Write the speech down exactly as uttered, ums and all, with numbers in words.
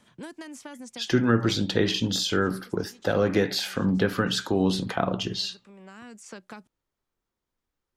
Student representation served with delegates from different schools and colleges.